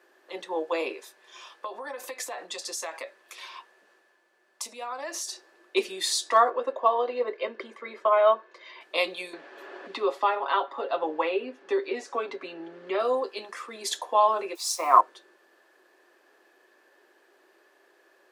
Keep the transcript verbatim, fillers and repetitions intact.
into a wave. But we're going to fix that in just a second. To be honest, if you start with the quality of an M P three file and you do a final output of a wave, there is going to be no increased quality of sound.